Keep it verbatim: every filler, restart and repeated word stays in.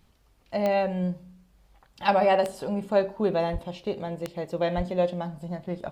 Ähm, aber ja, das ist irgendwie voll cool, weil dann versteht man sich halt so, weil manche Leute machen sich natürlich auch